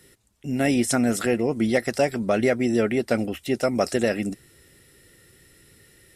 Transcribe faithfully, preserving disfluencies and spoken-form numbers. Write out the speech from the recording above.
Nahi izanez gero, bilaketak baliabide horietan guztietan batera egin ditzake.